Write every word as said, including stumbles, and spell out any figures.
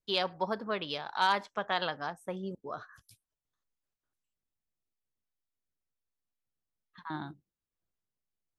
किया, बहुत बढ़िया, आज पता लगा, सही हुआ। हाँ